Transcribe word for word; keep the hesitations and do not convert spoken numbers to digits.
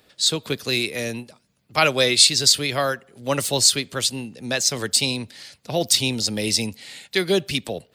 so quickly. And by the way, she's a sweetheart, wonderful, sweet person. Met some of her team. The whole team is amazing. They're good people.